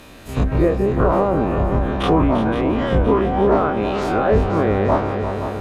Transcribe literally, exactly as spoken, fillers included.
जैसे कहानी थोड़ी नई थोड़ी पुरानी लाइफ में